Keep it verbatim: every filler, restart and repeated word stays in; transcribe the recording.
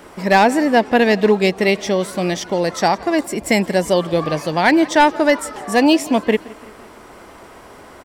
razreda prve, druge i treće osnovne škole Čakovec i Centra za odgoj i obrazovanje Čakovec. Za njih smo pripremili